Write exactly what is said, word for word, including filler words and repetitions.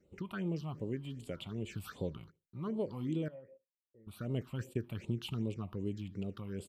Tutaj można powiedzieć, zaczęły się schody. No bo o ile same kwestie techniczne można powiedzieć, no to jest